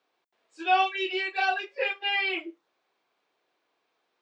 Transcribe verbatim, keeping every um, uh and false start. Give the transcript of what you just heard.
Snow Meteor Galaxy!